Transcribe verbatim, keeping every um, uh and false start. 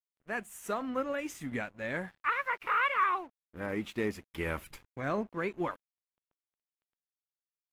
That's some little ace you got there. Avocado! Yeah, each day's a gift. Well, great work.